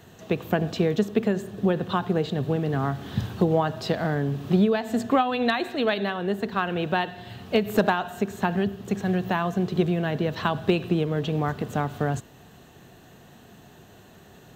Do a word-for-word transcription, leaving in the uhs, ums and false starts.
big frontier, just because where the population of women are who want to earn. The U S is growing nicely right now in this economy, but it's about six hundred thousand to give you an idea of how big the emerging markets are for us.